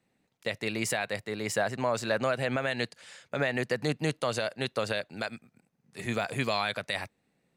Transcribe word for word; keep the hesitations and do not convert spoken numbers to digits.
tehtiin lisää, tehtiin lisää. Sitten mä olin silleen, että no, että hei, mä menen nyt, mä menen nyt, että nyt, nyt on se, nyt on se mä, hyvä, hyvä aika tehdä